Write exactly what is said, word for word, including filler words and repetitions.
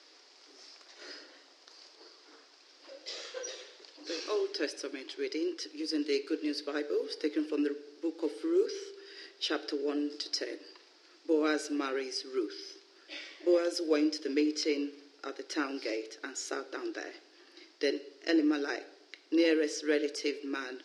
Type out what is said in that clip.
The Old Testament reading using the Good News Bibles, taken from the book of Ruth, chapter one to ten. Boaz marries Ruth. Boaz went to the meeting at the town gate and sat down there. Then Elimelech, nearest relative man